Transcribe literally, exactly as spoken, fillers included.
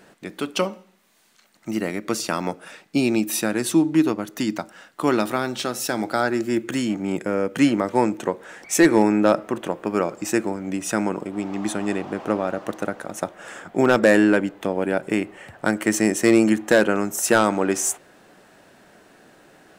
Detto ciò, direi che possiamo iniziare subito. Partita con la Francia, siamo carichi, primi, eh, prima contro seconda, purtroppo però i secondi siamo noi, quindi bisognerebbe provare a portare a casa una bella vittoria. E anche se, se in Inghilterra non siamo le